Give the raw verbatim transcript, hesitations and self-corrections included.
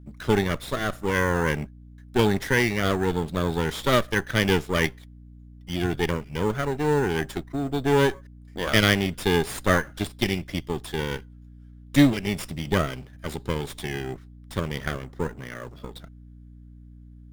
coding up software and building trading algorithms and all this other stuff, they're kind of like, either they don't know how to do it or they're too cool to do it. Yeah. And I need to start just getting people to do what needs to be done as opposed to telling me how important they are the whole time.